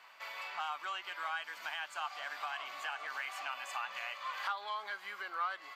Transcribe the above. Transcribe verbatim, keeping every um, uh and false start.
Uh, really good riders. My hat's off to everybody who's out here racing on this hot day. How long have you been riding?